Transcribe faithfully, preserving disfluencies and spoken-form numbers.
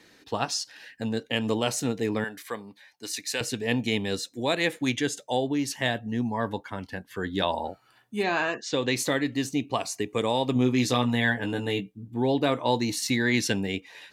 plus. And the, and the lesson that they learned from the success of Endgame is, what if we just always had new Marvel content for y'all? Yeah. So they started Disney Plus. They put all the movies on there, and then they rolled out all these series, and they